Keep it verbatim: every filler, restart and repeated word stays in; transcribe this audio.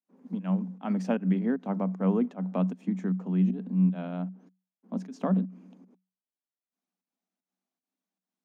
you know, I'm excited to be here, talk about Pro League, talk about the future of collegiate, and uh, let's get started.